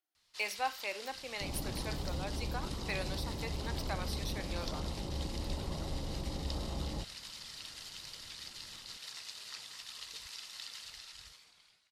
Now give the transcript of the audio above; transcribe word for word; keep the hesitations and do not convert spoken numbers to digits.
Es va fer una primera inspecció arqueològica, però no s'ha fet una excavació seriosa.